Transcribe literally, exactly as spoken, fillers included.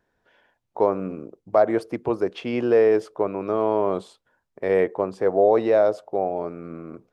con varios tipos de chiles, con unos, eh, con cebollas, con